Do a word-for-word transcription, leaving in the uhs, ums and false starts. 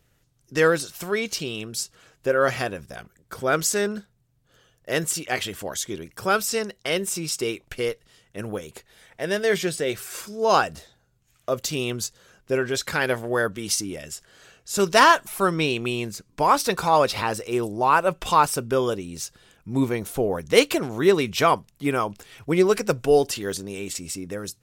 there's three teams that are ahead of them. Clemson, N C, actually four, excuse me. Clemson, N C State, Pitt, and Wake. And then there's just a flood of teams that are just kind of where B C is. So that, for me, means Boston College has a lot of possibilities moving forward. They can really jump. You know, when you look at the bowl tiers in the A C C, there's